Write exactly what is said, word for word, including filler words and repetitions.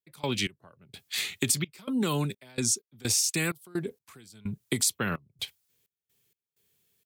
psychology department. It's become known as the Stanford Prison Experiment.